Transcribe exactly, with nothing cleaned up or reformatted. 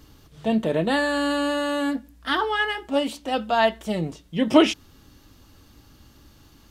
Dun, dun, dun, dun. I want to push the buttons. You're pushing.